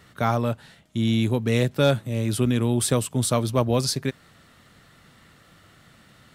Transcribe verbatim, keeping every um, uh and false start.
Carla e Roberta, é, exonerou o Celso Gonçalves Barbosa, secretário